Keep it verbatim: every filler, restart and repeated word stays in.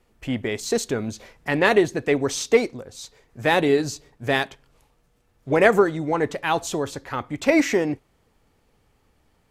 P-based systems, and that is that they were stateless. That is that whenever you wanted to outsource a computation,